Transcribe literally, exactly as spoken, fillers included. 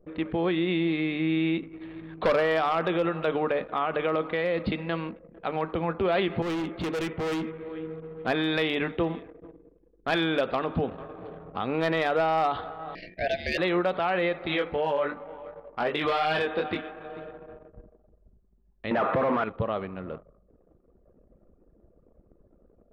പോയി. കുറെ ആടുകളുണ്ട് കൂടെ, ആടുകളൊക്കെ ചിഹ്നം അങ്ങോട്ടും ഇങ്ങോട്ടും ആയിപ്പോയി, ചിതറിപ്പോയി. നല്ല ഇരുട്ടും നല്ല തണുപ്പും. അങ്ങനെ അതാ മലയുടെ താഴെ എത്തിയപ്പോൾ അടിവാരത്തെത്തി. അതിന്റെ അപ്പുറം അൽപ്പുറ പിന്നുള്ളത്.